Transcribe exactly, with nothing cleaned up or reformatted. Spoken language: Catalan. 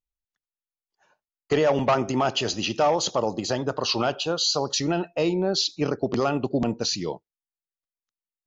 Crea un banc d'imatges digitals per al disseny de personatges seleccionant eines i recopilant documentació.